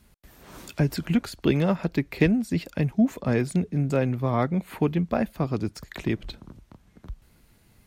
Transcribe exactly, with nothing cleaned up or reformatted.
Als Glücksbringer hatte Ken sich ein Hufeisen in seinen Wagen vor den Beifahrersitz geklebt.